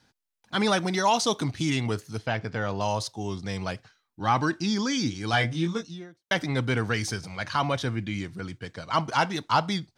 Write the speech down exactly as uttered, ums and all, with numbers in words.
I mean, like when you're also competing with the fact that there are law schools named like Robert E. Lee, like you look, you're expecting a bit of racism. Like how much of it do you really pick up? I'm, I'd be, I'd be,